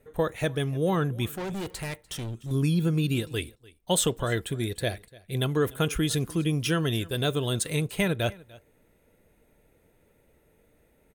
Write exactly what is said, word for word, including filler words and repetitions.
airport had been warned before the attack to leave immediately. Also prior to the attack, a number of countries, including Germany, the Netherlands, and Canada,